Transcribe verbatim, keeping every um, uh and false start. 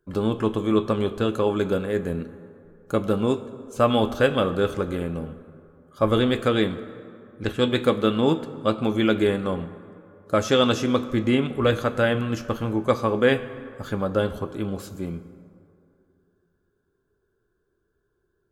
קפדנות לא תוביל אותם יותר קרוב לגן עדן. קפדנות שמה אתכם על הדרך לגיהנום. חברים יקרים, לחיות בקפדנות רק מוביל לגיהנום. כאשר אנשים מקפידים, אולי חטאים לא נשפכים כל כך הרבה, אך הם עדיין חוטאים מוסווים.